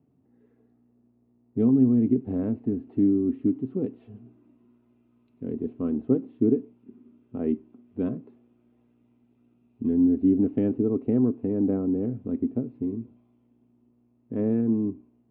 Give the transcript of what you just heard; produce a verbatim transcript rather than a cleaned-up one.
The only way to get past is to shoot the switch. So I just find the switch, shoot it, like that. And then there's even a fancy little camera pan down there, like a cutscene. And